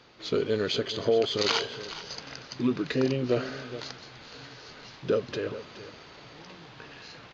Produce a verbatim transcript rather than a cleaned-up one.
So it intersects the hole, so it's lubricating the dovetail.